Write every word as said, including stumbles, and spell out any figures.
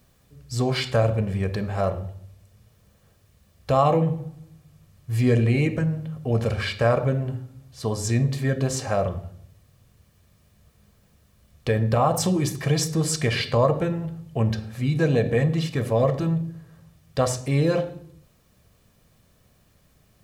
so sterben wir dem Herrn. Darum, wir leben oder sterben, so sind wir des Herrn. Denn dazu ist Christus gestorben und wieder lebendig geworden, dass er